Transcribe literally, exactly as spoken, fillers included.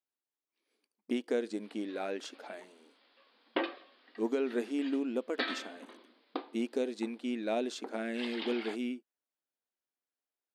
पीकर जिनकी लाल शिखाएं, उगल रही लू लपट दिशाएं, पीकर जिनकी लाल शिखाएं उगल रही